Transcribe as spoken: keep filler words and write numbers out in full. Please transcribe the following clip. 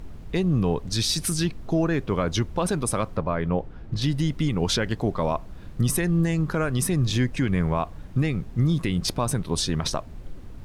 円の実質実行レートが じゅっパーセント 下がった場合の ジーディーピー の押し上げ効果はにせんねんからにせんじゅうきゅうねんは年 にてんいちパーセント としていました。